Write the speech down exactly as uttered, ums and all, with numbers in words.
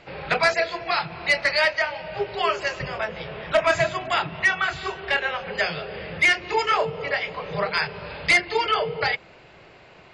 Lepas saya sumpah, dia terajang pukul saya setengah mati. Lepas saya sumpah, dia masuk ke dalam penjara. Dia tuduh tidak ikut Quran. Dia tuduh tak ikut